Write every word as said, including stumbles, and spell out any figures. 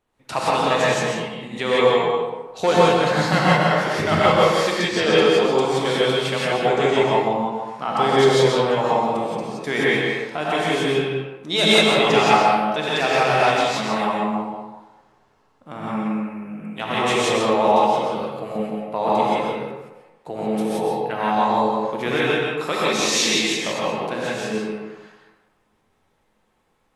他不能再支持你，你就混。这这这，我我觉得全国各地好多，那都有适合人好多种子。对，他就是你也可以加他，但是加他大家一起养养。嗯，然后又去学了保底的工保底的工作，然后我觉得可以试一试，但是。